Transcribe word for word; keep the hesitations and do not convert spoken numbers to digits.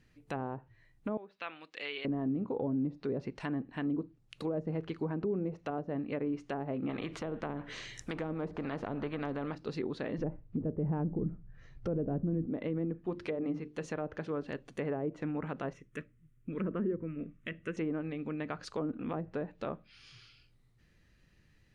yrittää nousta, mutta ei enää niin kuin onnistu. Ja sitten hän, hän niin kuin tulee se hetki, kun hän tunnistaa sen ja riistää hengen itseltään, mikä on myöskin näissä antiikin näytelmässä tosi usein se, mitä tehdään, kun todetaan, että no nyt me ei mennyt putkeen, niin sitten se ratkaisu on se, että tehdään itsemurha tai sitten murhataan joku muu. Että siinä on niin kuin ne kaksi vaihtoehtoa.